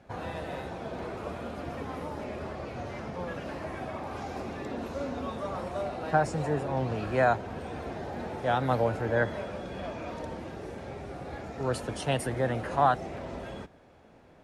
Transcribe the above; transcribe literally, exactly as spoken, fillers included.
Passengers only, yeah. Yeah, I'm not going through there. Where's the chance of getting caught?